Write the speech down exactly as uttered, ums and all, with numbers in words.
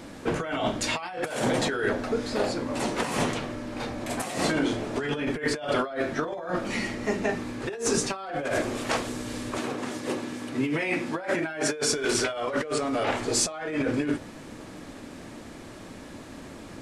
Print on Tyvek material. Oops, that's it. As soon as Raylene picks out the right drawer, this is Tyvek. And you may recognize this as uh, what goes on the, the siding of new